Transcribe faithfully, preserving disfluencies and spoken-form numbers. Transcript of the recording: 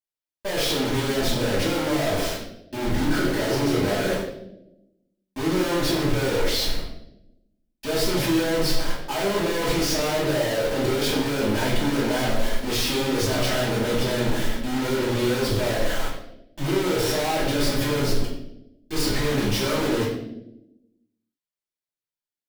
Germany.